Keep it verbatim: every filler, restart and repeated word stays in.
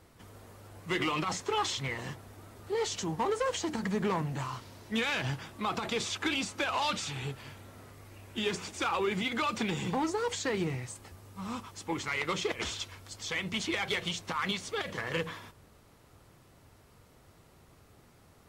Wygląda strasznie. Leszczu, on zawsze tak wygląda. Nie, ma takie szkliste oczy. Jest cały wilgotny. Bo zawsze jest. O, spójrz na jego sierść. Strzępi się jak jakiś tani sweter.